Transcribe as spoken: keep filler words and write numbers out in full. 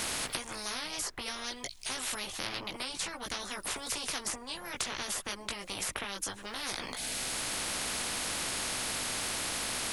It lies beyond everything. Nature, with all her cruelty, comes nearer to us than do these crowds of men.